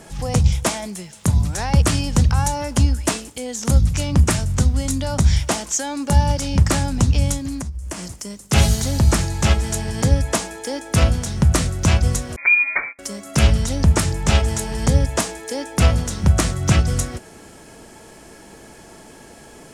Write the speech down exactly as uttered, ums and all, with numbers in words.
And before I even argue, he is looking out the window at somebody coming in.